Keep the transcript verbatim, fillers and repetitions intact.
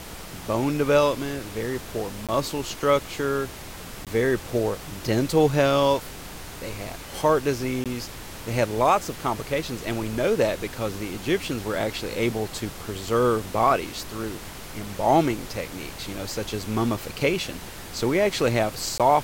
bone development, very poor muscle structure, very poor dental health. They had heart disease. They had lots of complications, and we know that because the Egyptians were actually able to preserve bodies through embalming techniques, you know, such as mummification. So we actually have soft